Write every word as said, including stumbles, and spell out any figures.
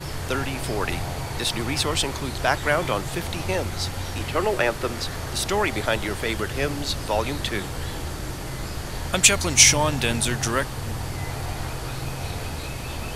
thirty forty. This new resource includes background on fifty hymns, eternal anthems, the story behind your favorite hymns, Volume two. I'm Chaplain Sean Denzer, direct